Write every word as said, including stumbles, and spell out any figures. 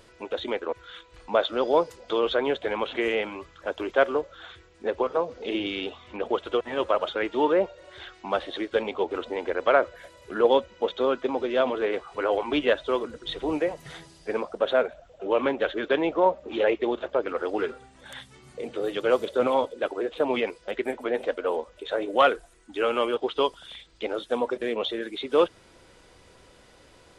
un taxímetro. Más luego, todos los años tenemos que actualizarlo, ¿de acuerdo? Y nos cuesta todo el dinero para pasar a I T V, más el servicio técnico que los tienen que reparar. Luego, pues todo el tema que llevamos de pues, las bombillas, todo lo que se funde, tenemos que pasar igualmente al servicio técnico y a la I T V para que lo regulen. Entonces yo creo que esto no, la competencia muy bien, hay que tener competencia, pero que sea igual. Yo no veo justo que nosotros tenemos que tener una serie de requisitos